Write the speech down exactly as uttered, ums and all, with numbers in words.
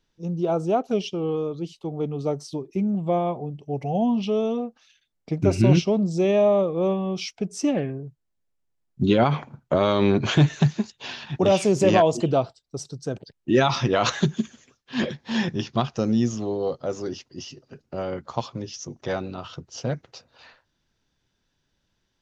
in die asiatische Richtung, wenn du sagst so Ingwer und Orange, klingt das doch Mhm. schon sehr äh, speziell. Ja, ähm, Oder hast du ich, es selber ja, ich, ausgedacht, das Rezept? ja, ja. Ich mache da nie so, also ich, ich äh, koche nicht so gern nach Rezept.